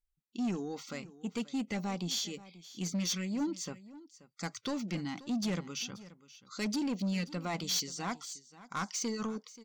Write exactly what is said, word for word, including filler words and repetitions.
Иоффе и такие товарищи из межрайонцев, как Товбина и Дербышев. Входили в нее товарищи Закс, Аксельрод,